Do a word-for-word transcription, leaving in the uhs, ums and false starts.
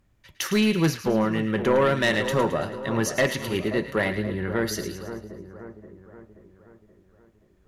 Tweed was born in Medora, Manitoba, and was educated at Brandon University.